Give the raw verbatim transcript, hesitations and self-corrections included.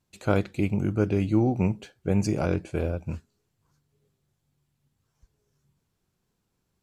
gegenüber der Jugend, wenn sie alt werden.